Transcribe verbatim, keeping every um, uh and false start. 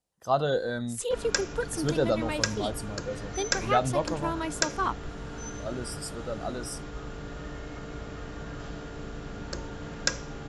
Gerade, ähm, es wird ja dann noch von Mal zu Mal besser. Wir haben lockerer. Alles, es wird dann alles